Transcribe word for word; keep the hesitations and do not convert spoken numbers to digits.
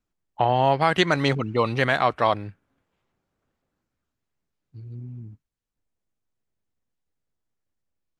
อ๋อภาคที่มันมีหุ่นยนต์ใช่ไหมอัลตรอนอืม